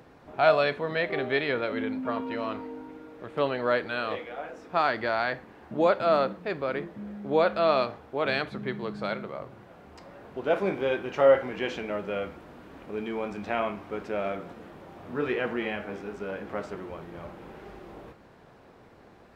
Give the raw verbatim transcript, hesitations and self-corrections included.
Hi Leif, we're making a video that we didn't prompt you on. We're filming right now. Hey guys. Hi guy. What, uh, hey buddy. What, uh, what amps are people excited about? Well, definitely the, the Tri-Rack Magician are the, are the new ones in town, but uh, really every amp has, has uh, impressed everyone, you know.